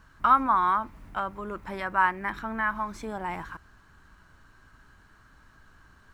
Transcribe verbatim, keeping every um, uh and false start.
อ๋อหมอเอ่อบุรุษพยาบาลนะข้างหน้าห้องชื่ออะไรอะคะ